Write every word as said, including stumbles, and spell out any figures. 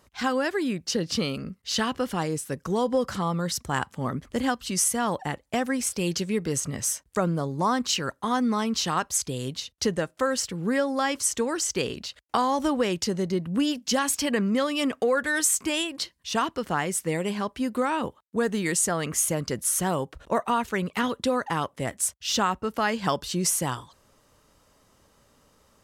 However you cha-ching, Shopify is the global commerce platform that helps you sell at every stage of your business. From the launch your online shop stage to the first real-life store stage, all the way to the did we just hit a million orders stage. Shopify's there to help you grow. Whether you're selling scented soap or offering outdoor outfits, Shopify helps you sell.